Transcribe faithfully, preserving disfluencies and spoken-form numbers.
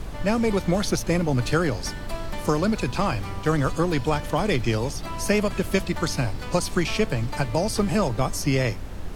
now made with more sustainable materials. For a limited time, during our early Black Friday deals, save up to fifty percent plus free shipping at balsam hill dot c a.